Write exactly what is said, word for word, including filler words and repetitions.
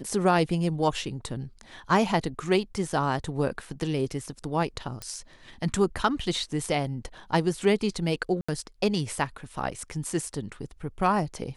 arriving in Washington, I had a great desire to work for the ladies of the White House, and to accomplish this end I was ready to make almost any sacrifice consistent with propriety.